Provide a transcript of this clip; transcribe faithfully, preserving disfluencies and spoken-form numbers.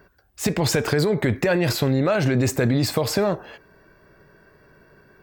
C'est pour cette raison que ternir son image le déstabilise forcément.